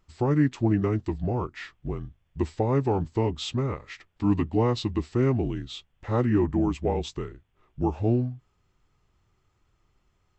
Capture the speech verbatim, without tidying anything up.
Friday twenty-ninth of March, when the five armed thugs smashed through the glass of the family's patio doors whilst they were home.